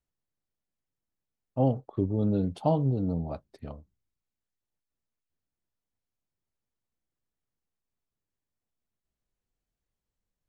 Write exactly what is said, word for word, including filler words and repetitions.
어, 그분은 처음 듣는 것 같아요.